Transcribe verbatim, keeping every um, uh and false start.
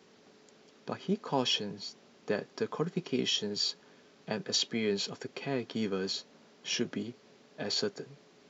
but he cautions that the qualifications and experience of the caregivers should be ascertained